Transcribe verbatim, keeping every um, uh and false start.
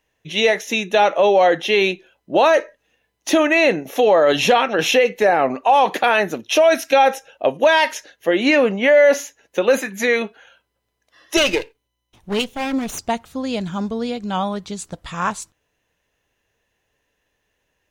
G X C dot org. What? Tune in for a genre shakedown, all kinds of choice cuts of wax for you and yours to listen to. Dig it! Wayfarm respectfully and humbly acknowledges the past,